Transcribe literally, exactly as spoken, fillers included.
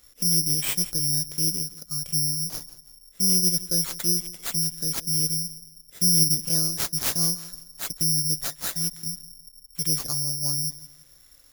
He may be a shepherd, not really, for aught he knows. He may be the first youth to sing the first maiden. He may be Eros himself, sipping the lips of Psyche. It is all one.